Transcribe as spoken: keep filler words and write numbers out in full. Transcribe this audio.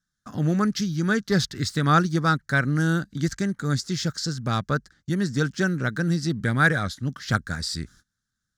عموٗمن چھِ یِمے ٹیسٹ استعمال یِوان کرنہٕ یِتھ کٔنۍ کٲنٛسہِ تہِ شخصَس باپتھ ییٚمِس دِلہٕ چین رگن ہٕنٛزِ بٮ۪مارِ آسنُک شک آسہِ۔